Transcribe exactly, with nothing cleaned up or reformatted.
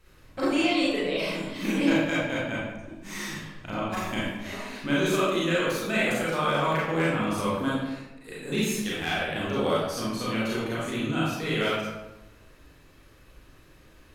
Och det är lite det. Ja. Men du sa tidigare också, nej jag ska ta, jag hakar på en annan sak, men risken här ändå som, som jag tror kan finnas, det är ju att